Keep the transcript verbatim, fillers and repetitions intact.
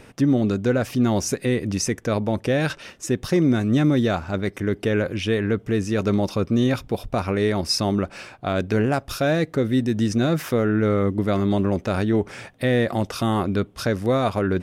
du monde de la finance et du secteur bancaire. C'est Prime Nyamoya avec lequel j'ai le plaisir de m'entretenir pour parler ensemble euh, de l'après-covid dix-neuf. Le gouvernement de l'Ontario est en train de prévoir le